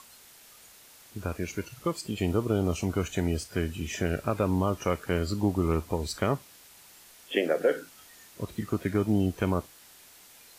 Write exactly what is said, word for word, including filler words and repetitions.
Dariusz Wieczorkowski, dzień dobry. Naszym gościem jest dziś Adam Malczak z Google Polska. Dzień dobry. Od kilku tygodni temat